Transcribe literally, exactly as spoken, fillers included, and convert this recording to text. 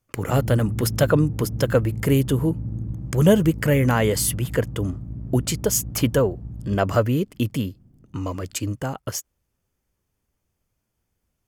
पुरातनं पुस्तकं पुस्तकविक्रेतुः पुनर्विक्रयणाय स्वीकर्तुम् उचितस्थितौ न भवेत् इति मम चिन्ता अस्ति।